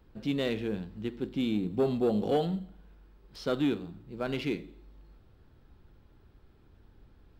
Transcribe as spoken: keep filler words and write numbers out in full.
Petit neige, des petits bonbons ronds, ça dure, il va neiger.